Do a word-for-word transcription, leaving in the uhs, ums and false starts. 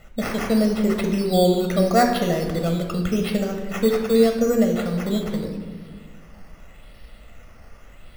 Mister Symonds is to be warmly congratulated on the completion of his History of the Renaissance in Italy.